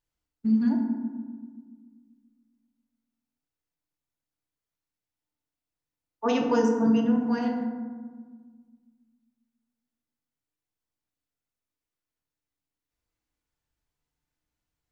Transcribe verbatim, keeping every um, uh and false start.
Ujú. Oye, pues conviene un buen.